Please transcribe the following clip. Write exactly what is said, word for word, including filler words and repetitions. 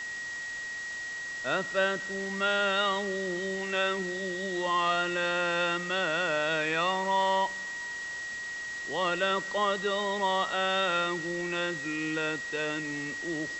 أفتمارونه على ما يرى ولقد رآه نزلة أخرى